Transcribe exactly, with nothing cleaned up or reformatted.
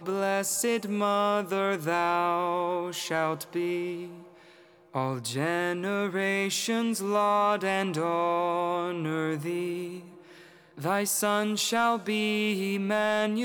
Blessed Mother thou shalt be, all generations laud and honor thee. Thy Son shall be Emmanuel,